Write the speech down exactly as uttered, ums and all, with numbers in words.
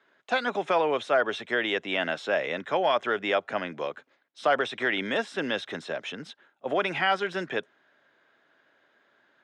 Technical Fellow of Cybersecurity at the N S A and co-author of the upcoming book, Cybersecurity Myths and Misconceptions, Avoiding Hazards and Pitfalls.